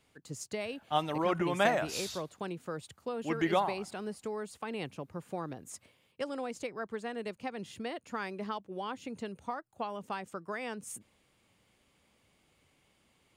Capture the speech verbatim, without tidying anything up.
to stay. On the, the road to Emmaus, the April twenty-first closure is gone. based on the store's financial performance. Illinois State Representative Kevin Schmidt trying to help Washington Park qualify for grants.